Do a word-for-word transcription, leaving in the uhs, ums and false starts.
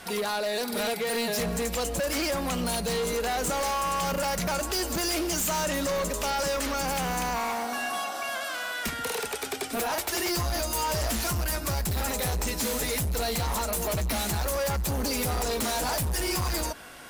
दियाले में गेरी चिट्ठी पत्तरी मन्ना दे रसलोर कर दी फीलिंग सारी लोग ताले में रात्रि होए वाले कमरे में खन गई थी चूड़ी तेरा यार बड़का न रोया टूड़ी वाले में रात्रि होए